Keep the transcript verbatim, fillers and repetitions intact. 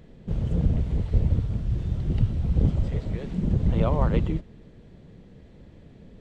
Tastes good. They are, they do.